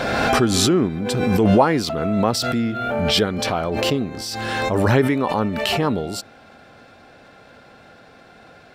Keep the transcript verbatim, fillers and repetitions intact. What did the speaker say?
Presumed, the wise men must be Gentile kings, arriving on camels